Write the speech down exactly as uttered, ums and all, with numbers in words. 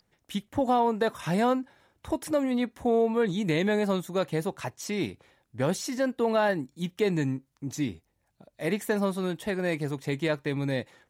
빅포 가운데 과연 토트넘 유니폼을 이 네 명의 선수가 계속 같이 몇 시즌 동안 입겠는지. 에릭센 선수는 최근에 계속 재계약 때문에